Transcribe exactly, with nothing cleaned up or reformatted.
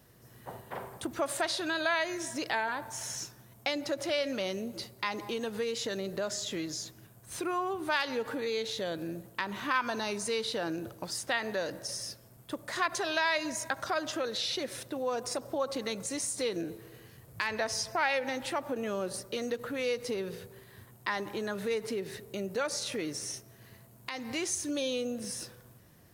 to professionalize the arts, entertainment, and innovation industries through value creation and harmonization of standards, to catalyze a cultural shift towards supporting existing and aspiring entrepreneurs in the creative and innovative industries. And this means